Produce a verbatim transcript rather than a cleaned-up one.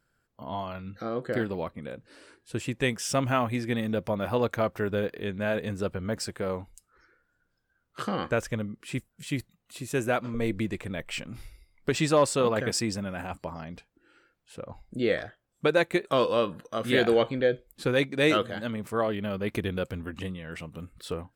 on oh, okay. Fear the Walking Dead. So she thinks somehow he's going to end up on the helicopter that and that ends up in Mexico. Huh. That's going to she she she says that may be the connection. But she's also okay. like a season and a half behind. So yeah. But that could oh of uh, uh, Fear yeah. the Walking Dead. So they they okay. I mean, for all you know, they could end up in Virginia or something. So